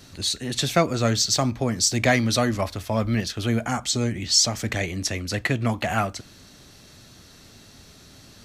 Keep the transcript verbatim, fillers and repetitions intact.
It just felt as though at some points the game was over after five minutes because we were absolutely suffocating teams. They could not get out.